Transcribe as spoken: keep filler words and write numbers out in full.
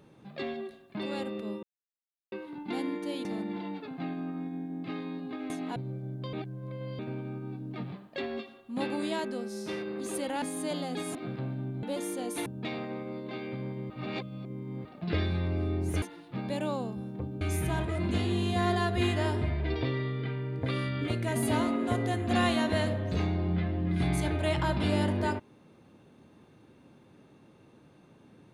cuerpo, mente y mogullados y serraceles veces, pero si algún día la vida mi casa no tendrá llave, siempre abierta.